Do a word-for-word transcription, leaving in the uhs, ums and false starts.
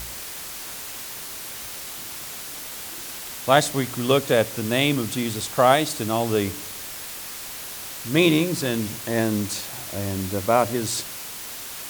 Last week we looked at the name of Jesus Christ and all the meanings and and and about His